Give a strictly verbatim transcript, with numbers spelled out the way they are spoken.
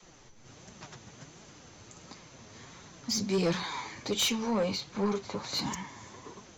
сбер ты чего испортился